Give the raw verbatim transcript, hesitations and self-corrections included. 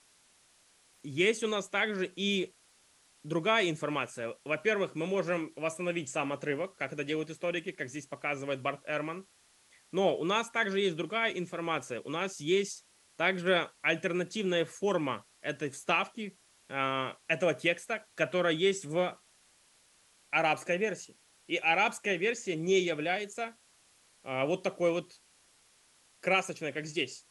Есть у нас также и другая информация. Во-первых, мы можем восстановить сам отрывок, как это делают историки, как здесь показывает Барт Эрман. Но у нас также есть другая информация. У нас есть также альтернативная форма этой вставки, этого текста, которая есть в арабской версии. И арабская версия не является вот такой вот красочной, как здесь.